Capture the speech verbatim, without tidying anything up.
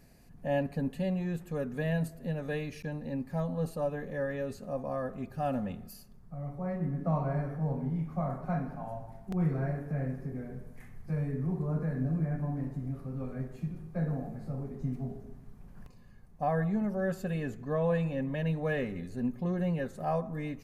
and continues to advance innovation in countless other areas of our economies. 而欢迎你们到来，和我们一块儿探讨未来在这个在如何在能源方面进行合作，来去带动我们社会的进步。Our university is growing in many ways, including its outreach